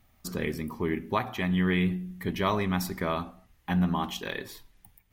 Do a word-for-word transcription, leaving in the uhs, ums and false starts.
days include Black January, Khojaly Massacre, and the March Days.